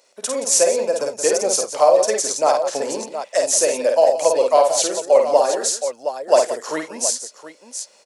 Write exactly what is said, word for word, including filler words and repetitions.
Between saying that the business of politics is not clean and saying that all public officers are liars, like the Cretans,